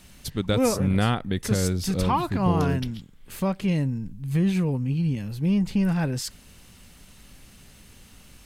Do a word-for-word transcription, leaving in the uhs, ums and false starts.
but that's well, not because to, to of talk on fucking visual mediums. Me and Tina had a